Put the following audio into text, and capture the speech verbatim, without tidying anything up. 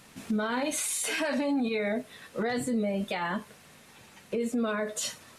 My seven-year resume gap is marked